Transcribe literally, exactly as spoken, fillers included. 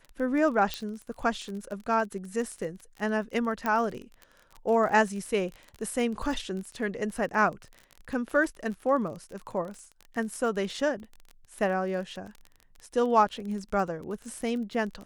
For real Russians, the questions of God's existence and of immortality, or, as you say, the same questions turned inside out, come first and foremost, of course, and so they should, said Alyosha, still watching his brother with the same gentle